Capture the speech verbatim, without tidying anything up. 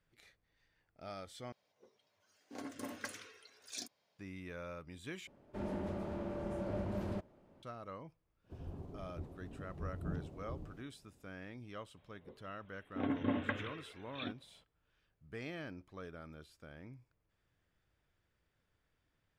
uh, song. The uh, musician Sato, uh, great trap rocker as well, produced the thing. He also played guitar, background vocals. Jonas Lawrence band played on this thing.